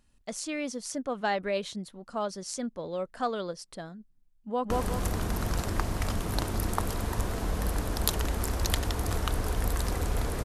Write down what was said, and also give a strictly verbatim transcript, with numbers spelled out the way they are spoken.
A series of simple vibrations will cause a simple or colorless tone. Walk, walk, walk.